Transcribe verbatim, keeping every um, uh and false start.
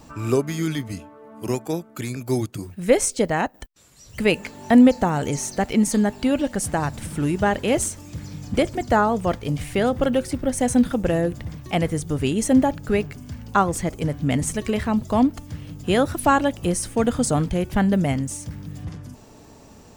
Lobby Ulibi, Roko Kring Go-To. Wist je dat kwik een metaal is dat in zijn natuurlijke staat vloeibaar is? Dit metaal wordt in veel productieprocessen gebruikt en het is bewezen dat kwik, als het in het menselijk lichaam komt, heel gevaarlijk is voor de gezondheid van de mens.